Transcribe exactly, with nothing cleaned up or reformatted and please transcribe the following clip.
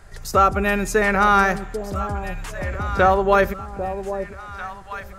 Stopping in and saying hi. Stopping in and saying hi. Tell the wife. Tell the wife. Tell the wife.